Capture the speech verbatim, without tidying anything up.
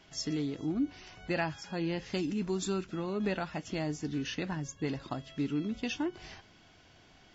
وسیله اون درخت‌های خیلی بزرگ رو به راحتی از ریشه و از دل خاک بیرون می‌کشن